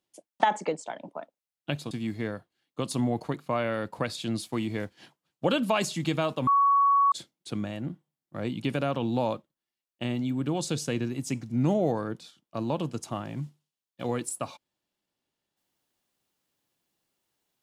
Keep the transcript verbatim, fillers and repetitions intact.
that's a good starting point. Excellent of you here. Got some more quickfire questions for you here. What advice do you give out the to men, right? You give it out a lot. And you would also say that it's ignored a lot of the time, or it's the